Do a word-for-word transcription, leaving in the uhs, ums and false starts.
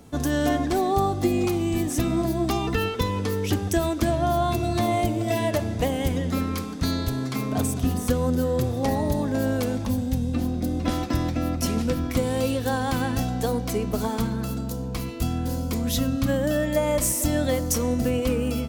De nos bisous, je t'endormirai à l'appel, parce qu'ils en auront le goût. Tu me cueilleras dans tes bras, où je me laisserai tomber.